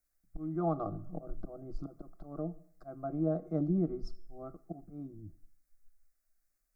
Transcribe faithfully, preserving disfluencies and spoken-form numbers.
Buljonon, ordonis la doktoro, kaj Maria eliris por obei.